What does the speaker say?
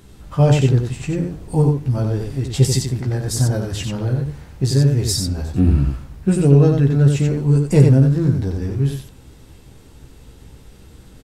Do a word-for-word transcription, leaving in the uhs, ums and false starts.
Xahiş edirdik ki, o keçiklikləri, sənədləşmələri bizə versinlər. Düzdür, onlar dedilər ki, o erməni dilindədir. Biz